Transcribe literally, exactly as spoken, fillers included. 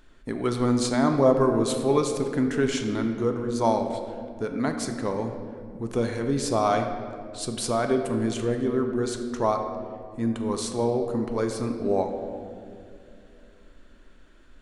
It was when Sam Weber was fullest of contrition and good resolves that Mexico, with a heavy sigh, subsided from his regular brisk trot into a slow, complacent walk.